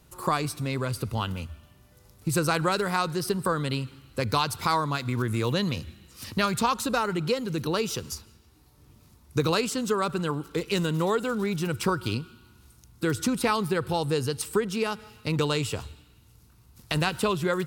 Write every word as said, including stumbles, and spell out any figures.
Christ may rest upon me. He says, I'd rather have this infirmity that God's power might be revealed in me. Now he talks about it again to the Galatians. The Galatians are up in the, in the northern region of Turkey. There's two towns there Paul visits, Phrygia and Galatia. And that tells you everything